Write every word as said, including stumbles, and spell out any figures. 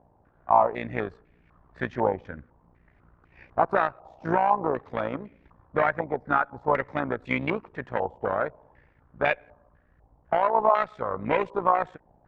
are in his situation. That's a stronger claim, though I think it's not the sort of claim that's unique to Tolstoy, that all of us, or most of us,